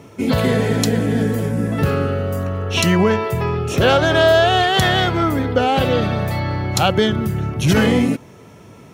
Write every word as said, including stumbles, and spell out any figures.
She went telling everybody I've been drinking.